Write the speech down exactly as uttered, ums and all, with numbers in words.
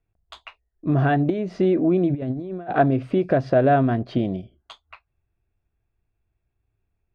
Mhandisi Winnie Byanyima amefika salama nchini.